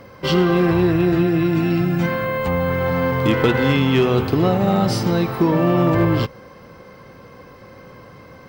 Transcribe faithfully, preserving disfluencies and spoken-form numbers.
И под ее атласной кожей